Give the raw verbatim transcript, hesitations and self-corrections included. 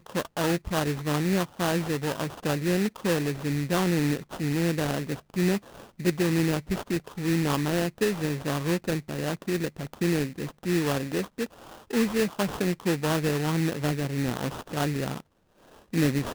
ئەو پارێزانیە خواردە بۆ ئەوسترالیان کە لە زیندان چینەدا دەستینە بدۆمینە پشتی کوی نامەیەکە زەرزاڕۆکەن پەیاکی لە پەکینە دەستی وەردەست و جێ خەسن کۆ باوێوان ڤەگەڕینە ئەوسترالیا نویس